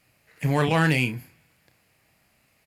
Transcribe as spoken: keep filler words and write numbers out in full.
And we're learning